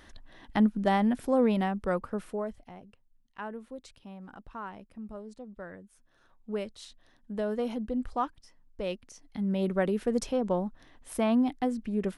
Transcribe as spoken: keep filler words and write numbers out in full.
And then Florina broke her fourth egg, out of which came a pie composed of birds, which, though they had been plucked, baked, and made ready for the table, sang as beautifully